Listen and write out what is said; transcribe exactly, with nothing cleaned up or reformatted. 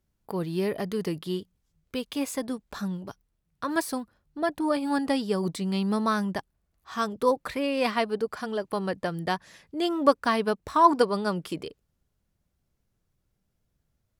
Courier ꯑꯗꯨꯗꯒꯤ package ꯑꯗꯨ ꯐꯪꯕ ꯑꯃꯁꯨꯡ ꯃꯗꯨ ꯑꯩꯉꯣꯟꯗ ꯌꯧꯗ꯭ꯔꯤꯉꯩ ꯃꯃꯥꯡꯗ ꯍꯥꯡꯗꯣꯛꯈ꯭ꯔꯦ ꯍꯥꯏꯕꯗꯨ ꯈꯪꯂꯛꯄ ꯃꯇꯝꯗ ꯅꯤꯡꯕ ꯀꯥꯏꯕ ꯐꯥꯎꯗꯕ ꯉꯝꯈꯤꯗꯦ ꯫